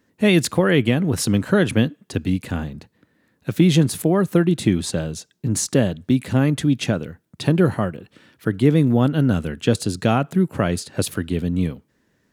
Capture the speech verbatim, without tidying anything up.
Hey, it's Corey again with some encouragement to be kind. Ephesians four thirty-two says, "Instead, be kind to each other, tender-hearted, forgiving one another, just as God through Christ has forgiven you."